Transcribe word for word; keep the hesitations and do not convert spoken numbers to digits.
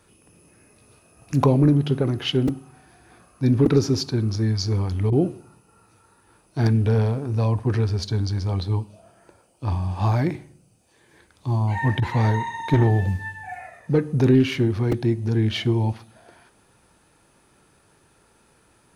common emitter connection, the input resistance is uh, low and uh, the output resistance is also uh, high, uh, forty-five kilo ohm. But the ratio, if I take the ratio of